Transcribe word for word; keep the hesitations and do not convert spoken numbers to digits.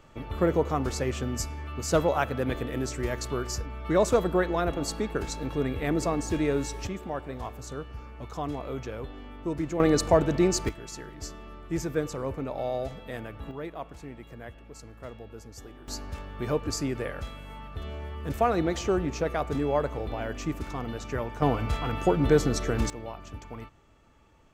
critical conversations with several academic and industry experts. We also have a great lineup of speakers, including Amazon Studios Chief Marketing Officer, Okonwa Ojo, who will be joining as part of the Dean Speaker Series. These events are open to all and a great opportunity to connect with some incredible business leaders. We hope to see you there. And finally, make sure you check out the new article by our Chief Economist, Gerald Cohen, on important business trends to watch in twenty twenty.